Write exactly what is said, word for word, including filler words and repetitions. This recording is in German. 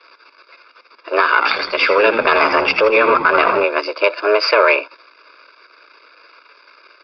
Nach Abschluss der Schule begann er sein Studium an der Universität von Missouri.